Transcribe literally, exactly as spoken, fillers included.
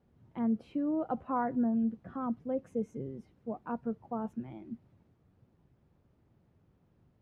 and two apartment complexes for upperclassmen.